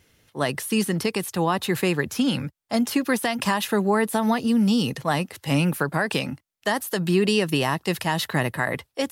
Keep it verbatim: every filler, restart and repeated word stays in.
like season tickets to watch your favorite team, and two percent cash rewards on what you need, like paying for parking. That's the beauty of the Active Cash credit card. It's